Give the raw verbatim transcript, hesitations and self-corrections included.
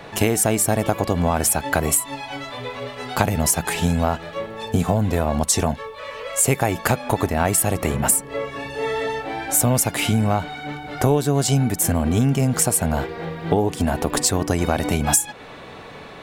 掲載されたこともある作家です。彼の作品は日本ではもちろん世界各国で愛されています。その作品は登場人物の人間臭さが大きな特徴と言われています。